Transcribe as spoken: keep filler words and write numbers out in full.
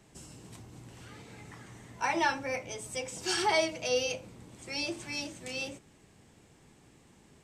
Our number is six five eight, three three three